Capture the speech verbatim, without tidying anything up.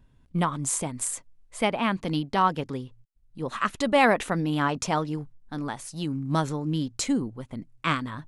"Nonsense," said Anthony doggedly. "You'll have to bear it from me, I tell you, unless you muzzle me too with an Anna."